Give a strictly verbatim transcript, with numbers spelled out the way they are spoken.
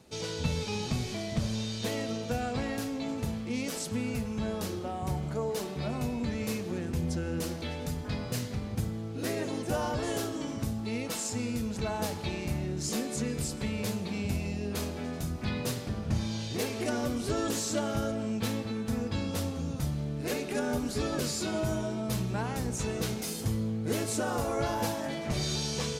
Little darling, it's been a long, cold, lonely winter. Little darling, it seems like years since it's been here. Here comes the sun, here comes the sun. I say it's alright.